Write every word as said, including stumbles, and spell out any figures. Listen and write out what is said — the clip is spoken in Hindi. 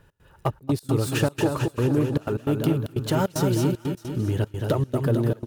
अपनी सुरक्षा को खतरे में डालने के विचार से ही मेरा दम निकलने लगा।